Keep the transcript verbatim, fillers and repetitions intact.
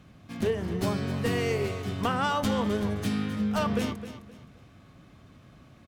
Then one day, my woman up in